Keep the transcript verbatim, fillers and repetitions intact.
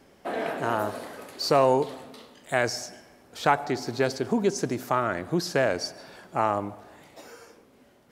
Uh, so, as Shakti suggested, who gets to define? Who says? Um,